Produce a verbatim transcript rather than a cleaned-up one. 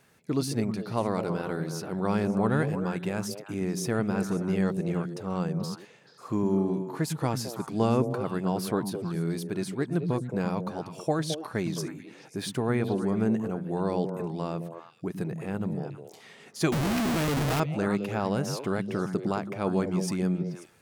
You're listening to Colorado Matters. I'm Ryan Warner, and my guest is Sarah Maslin-Nir of the New York Times, who crisscrosses the globe covering all sorts of news, but has written a book now called Horse Crazy, the story of a woman and a world in love with an animal. So we can bring up Larry Kallis, director of the Black Cowboy Museum